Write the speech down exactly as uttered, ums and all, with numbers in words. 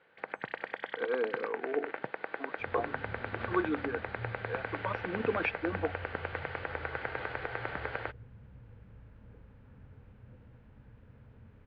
É, o, o, tipo, o que eu vou dizer? É, eu passo muito mais tempo.